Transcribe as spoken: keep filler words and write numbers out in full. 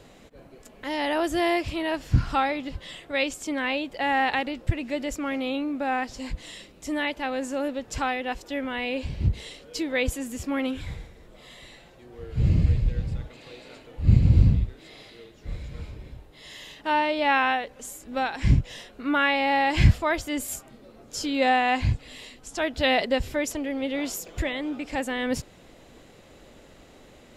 Uh, that was a kind of hard race tonight. Uh, I did pretty good this morning, but tonight I was a little bit tired after my two races this morning. You were right there in second place after one hundred meters. Really uh, yeah, but my uh, force is to uh, start uh, the first one hundred meters sprint because I am a